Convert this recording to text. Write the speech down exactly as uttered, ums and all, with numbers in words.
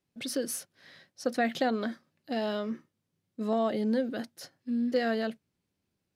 Precis. Så att verkligen eh, vara i nuet. Mm. Det har hjälpt